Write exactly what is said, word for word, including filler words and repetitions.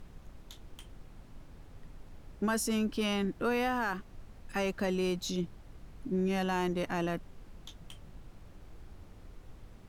Masinke'en ɗo yaha haikaleji nyalande Alat.